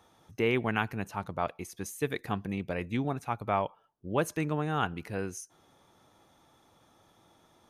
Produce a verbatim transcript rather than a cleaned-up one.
Today, we're not going to talk about a specific company, but I do want to talk about what's been going on because